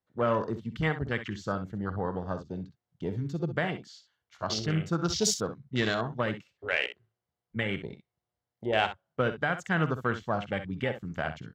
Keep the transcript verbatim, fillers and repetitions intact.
Well, if you can't protect your son from your horrible husband, give him to the banks. Trust mm-hmm. him to the system, you know? Like, right. maybe. Yeah. But that's kind of the first flashback we get from Thatcher.